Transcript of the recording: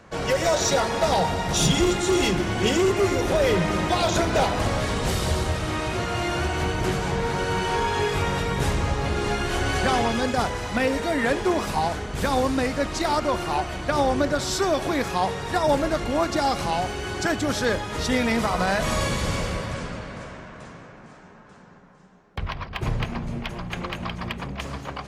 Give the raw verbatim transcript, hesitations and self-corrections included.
也要想到奇迹一定会发生的。让我们的每个人都好，让我们每个家都好，让我们的社会好，让我们的国家好，这就是心灵法门。